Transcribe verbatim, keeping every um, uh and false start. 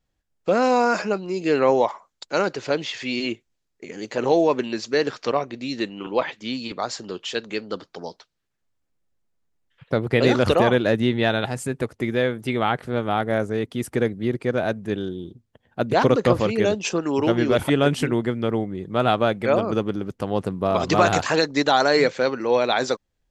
فاحنا بنيجي نروح، انا ما تفهمش فيه ايه. يعني كان هو بالنسبه لي اختراع جديد انه الواحد يجي معاه سندوتشات جبنه بالطماطم. طب كان ايه فده الاختيار اختراع. القديم؟ يعني انا حاسس ان انت كنت دايما بتيجي معاك في معاك زي كيس كده كبير كده قد ال... قد يا الكرة عم كان الكفر فيه كده. لانشون وكان ورومي بيبقى فيه والحاجات لانشون دي. وجبنه رومي، مالها بقى الجبنه اه، البيضاء اللي بالطماطم بقى ما دي بقى كانت مالها؟ حاجه جديده عليا، فاهم؟ اللي هو انا عايز